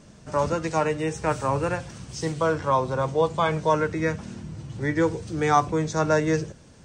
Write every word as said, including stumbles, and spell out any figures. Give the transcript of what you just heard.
Trouser दिखा रहे हैं, इसका ट्राउजर है, सिंपल ट्राउजर है, बहुत फाइन क्वालिटी है। वीडियो में आपको इंशाल्लाह ये